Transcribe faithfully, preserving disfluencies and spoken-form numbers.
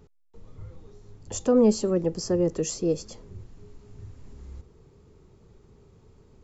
что мне сегодня посоветуешь съесть